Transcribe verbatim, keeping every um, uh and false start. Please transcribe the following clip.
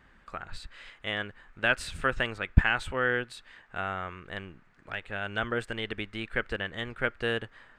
class. And that's for things like passwords um, and like uh, numbers that need to be decrypted and encrypted,